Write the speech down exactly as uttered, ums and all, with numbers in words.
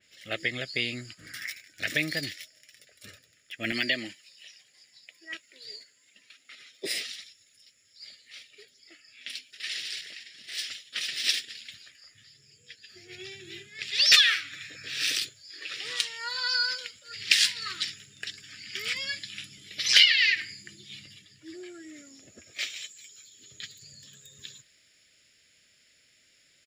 Laping-laping. Laping kan? Cuma nama dia mau. Laping.